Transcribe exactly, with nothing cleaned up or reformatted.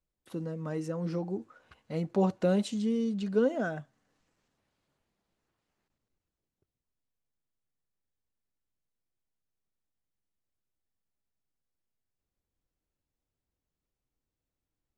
né? Mas é um jogo é importante de, de ganhar.